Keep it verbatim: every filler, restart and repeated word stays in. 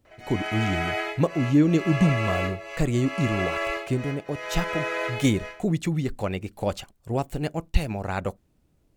kod oyieyo, ma oyieyo ne odum malo karieyo ir rwath, kendo ne ochako ger kowicho wiye koni gi kocha. Rwath ne otemo rado